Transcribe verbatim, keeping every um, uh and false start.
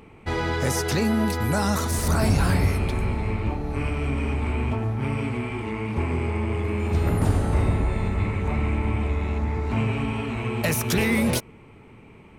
Es klingt nach Freiheit. Es klingt